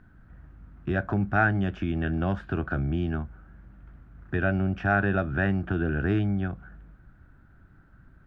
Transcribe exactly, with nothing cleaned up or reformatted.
e accompagnaci nel nostro cammino per annunciare l'avvento del regno